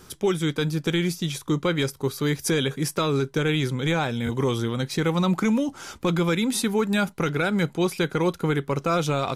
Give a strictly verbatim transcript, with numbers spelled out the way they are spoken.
использует антитеррористическую повестку в своих целях и стал ли терроризм реальной угрозой в аннексированном Крыму, поговорим сегодня в программе после короткого репортажа